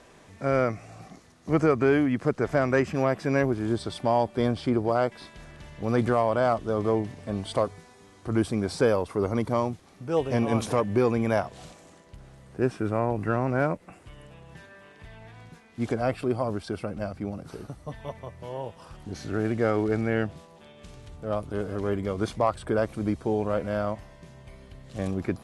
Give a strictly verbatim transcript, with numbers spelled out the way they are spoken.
Uh, what they'll do, you put the foundation wax in there, which is just a small thin sheet of wax. When they draw it out, they'll go and start producing the cells for the honeycomb. Building and, and start building it out. This is all drawn out. You could actually harvest this right now if you wanted to. This is ready to go in there. They're out there, they're ready to go. This box could actually be pulled right now, and we could